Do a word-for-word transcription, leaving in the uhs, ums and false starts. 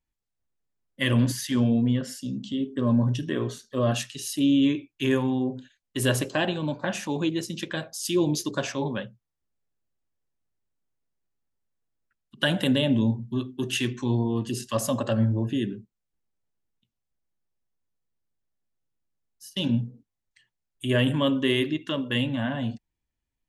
Era um ciúme, assim, que, pelo amor de Deus, eu acho que se eu fizesse carinho no cachorro, ele ia sentir ca- ciúmes do cachorro, velho. Tu tá entendendo o, o tipo de situação que eu tava envolvido? Sim. E a irmã dele também, ai.